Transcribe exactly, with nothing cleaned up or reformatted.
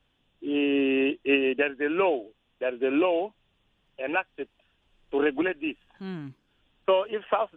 uh, uh, there is a law, there is a law enacted to regulate this. Mm. So if South